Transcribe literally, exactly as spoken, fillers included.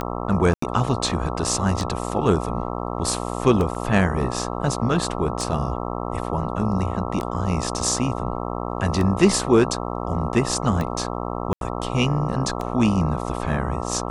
and where the other two had decided to follow them was full of fairies, as most woods are, if one only had the eyes to see them. And in this wood, on this night, were the king and queen of the fairies,